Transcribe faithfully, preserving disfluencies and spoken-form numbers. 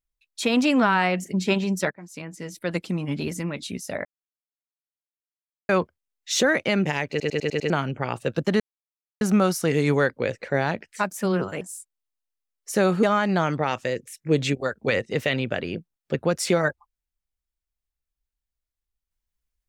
changing lives and changing circumstances for the communities in which you serve. So Sure Impact is, is, is a nonprofit, but that is mostly who you work with, correct? Absolutely. So who on nonprofits would you work with, if anybody? Like, what's your...